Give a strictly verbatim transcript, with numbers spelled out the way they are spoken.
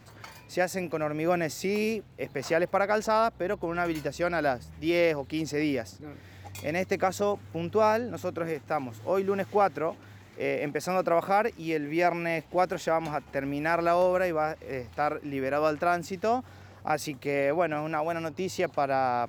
Se hacen con hormigones, sí, especiales para calzadas, pero con una habilitación a las diez o quince días. Claro. En este caso puntual, nosotros estamos hoy lunes cuatro, eh, empezando a trabajar, y el viernes cuatro ya vamos a terminar la obra y va a estar liberado al tránsito. Así que bueno, es una buena noticia para,